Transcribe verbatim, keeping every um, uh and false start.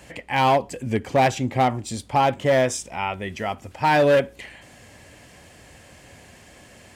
Check out the Clashing Conferences podcast. Uh, they dropped the pilot.